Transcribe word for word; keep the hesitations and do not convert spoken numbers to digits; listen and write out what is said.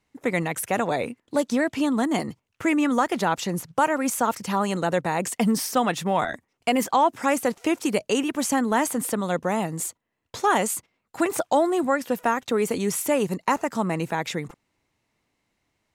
for your next getaway, like European linen, premium luggage options, buttery soft Italian leather bags, and so much more. And is all priced at fifty to eighty percent less than similar brands. Plus, Quince only works with factories that use safe and ethical manufacturing.